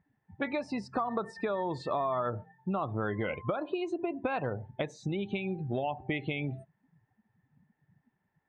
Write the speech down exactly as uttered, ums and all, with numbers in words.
because his combat skills are not very good. But he's a bit better at sneaking, lockpicking,